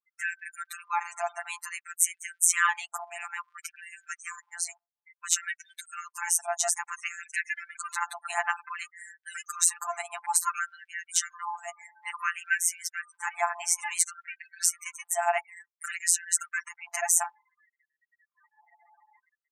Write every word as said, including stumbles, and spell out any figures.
Per quanto riguarda il trattamento dei pazienti anziani, come la mia multipla di una diagnosi, facciamo il punto con la dottoressa Francesca Patriarca, che abbiamo incontrato qui a Napoli, dove è in corso il convegno post-Orlando duemiladiciannove, nel quale i massimi esperti italiani si riuniscono proprio per sintetizzare quelle che sono le scoperte più interessanti.